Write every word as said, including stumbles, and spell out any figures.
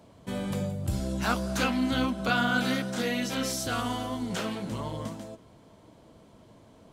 How come nobody plays the song no more?